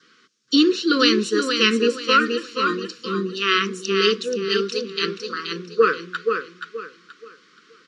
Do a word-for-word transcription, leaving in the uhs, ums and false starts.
Influences can be further formed in Yang's later building and planning work.